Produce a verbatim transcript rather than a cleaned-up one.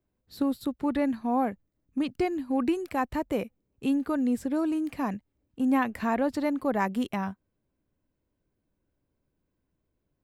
ᱥᱩᱨᱥᱩᱯᱩᱨ ᱨᱮᱱ ᱦᱚᱲ ᱢᱤᱫᱴᱟᱝ ᱦᱩᱰᱤᱧ ᱠᱟᱛᱷᱟᱛᱮ ᱤᱧ ᱠᱚ ᱱᱤᱥᱲᱟᱹᱣ ᱞᱤᱧ ᱠᱷᱟᱱ ᱤᱧᱟᱹᱜ ᱜᱷᱟᱨᱚᱸᱡᱽ ᱨᱮᱱ ᱠᱚ ᱨᱟᱹᱜᱤᱜᱼᱟ ᱾